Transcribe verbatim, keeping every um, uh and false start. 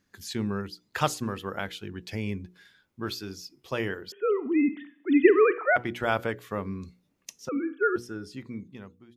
consumers, customers were actually retained versus players. When you get really crappy traffic from some services, you can, you know, boost.